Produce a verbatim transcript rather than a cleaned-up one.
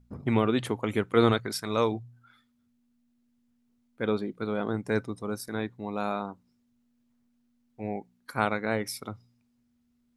Y mejor dicho, cualquier persona que esté en la U. Pero sí, pues obviamente de tutores tiene ahí como la como carga extra.